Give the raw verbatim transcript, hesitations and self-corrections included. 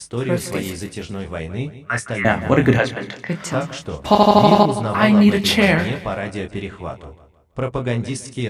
Yeah, what a good husband. Good talk. Paul, I need a chair. Пропагандистские